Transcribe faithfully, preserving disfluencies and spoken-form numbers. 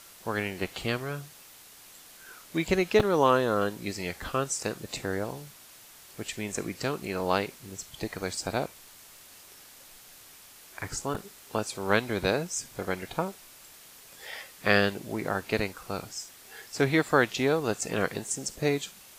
We're going to need a camera. We can again rely on using a constant material, which means that we don't need a light in this particular setup. Excellent. Let's render this with the render top. And we are getting close. So here for our geo, let's in our instance page,